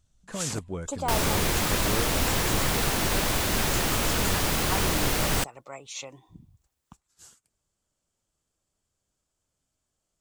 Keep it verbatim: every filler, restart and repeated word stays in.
Kinds of work. Today, celebration.